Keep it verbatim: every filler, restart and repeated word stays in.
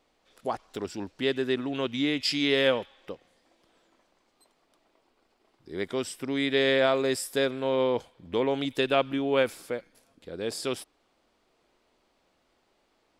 quattro sul piede dell'uno, dieci e otto. Deve costruire all'esterno Dolomite W F, che adesso